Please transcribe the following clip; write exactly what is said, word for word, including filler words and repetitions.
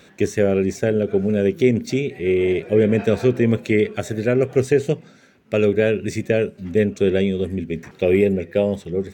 que se va a realizar en la comuna de Kemchi. Eh, obviamente nosotros tenemos que acelerar los procesos para lograr licitar dentro del año dos mil veinte. Todavía el mercado no se logra